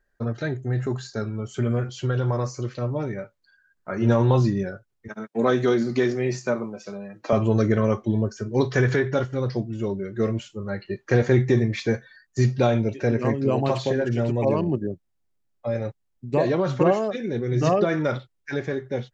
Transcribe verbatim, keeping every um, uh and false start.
falan gitmeyi çok isterdim. Böyle Süleyman, Sümele Manastırı falan var ya. Ya inanılmaz iyi ya. Yani orayı göz, gezmeyi isterdim mesela yani. Trabzon'da genel olarak bulunmak istedim. Orada teleferikler falan da çok güzel oluyor. Görmüşsündür belki. Teleferik dediğim işte zipline'dır, Ya, teleferiktir. O tarz yamaç şeyler paraşütü inanılmaz iyi falan oluyor. mı diyor? Aynen. Ya Da, yamaç paraşütü daha değil de böyle daha zipline'lar, teleferikler.